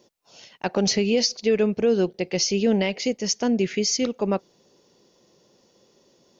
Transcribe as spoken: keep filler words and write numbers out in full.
Aconseguir escriure un producte que sigui un èxit és tan difícil com